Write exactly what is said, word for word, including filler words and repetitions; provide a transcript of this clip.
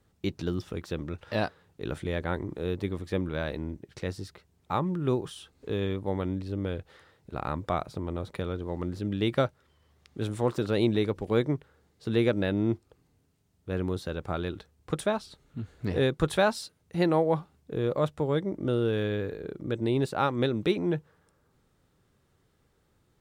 et led for eksempel, ja. eller flere gange. Øh, det kan for eksempel være en et klassisk armlås, øh, hvor man ligesom, øh, eller armbar, som man også kalder det, hvor man ligesom ligger, hvis man forestiller sig, at en ligger på ryggen, så ligger den anden, hvad er det modsatte, parallelt, på tværs. Mm. Ja. Øh, på tværs henover, øh, også på ryggen, med, øh, med den enes arm mellem benene.